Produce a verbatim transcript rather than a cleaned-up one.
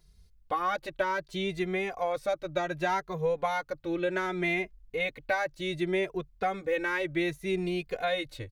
पाँचटा चीजमे औसत दर्जाक होबाक तुलनामे एकटा चीजमे उत्तम भेनाइ बेसी नीक अछि।